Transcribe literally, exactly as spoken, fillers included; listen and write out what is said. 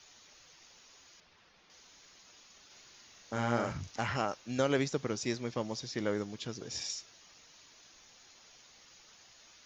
Ah, ajá, no la he visto, pero sí es muy famoso y sí la he oído muchas veces.